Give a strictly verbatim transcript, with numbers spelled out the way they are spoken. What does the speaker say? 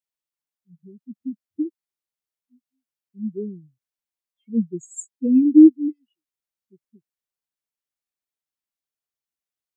And green. That is the standard measure for peace.